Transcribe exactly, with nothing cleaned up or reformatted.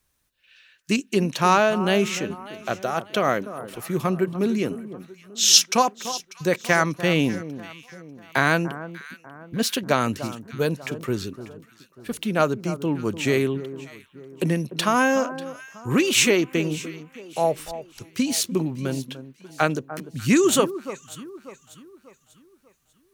The entire nation at that time, of a few hundred million, stopped their campaign, and Mister Gandhi went to prison. Fifteen other people were jailed. An entire reshaping of the peace movement and the use of